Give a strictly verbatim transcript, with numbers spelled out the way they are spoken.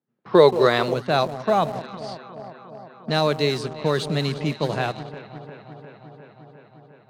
program without problems. Nowadays, of course, many people have